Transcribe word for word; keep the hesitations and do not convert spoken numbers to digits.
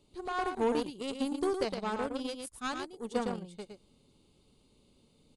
ઠઠમાર હોળી એ હિન્દુ તહેવારોની એક સ્થાનિક ઉજવણી છે.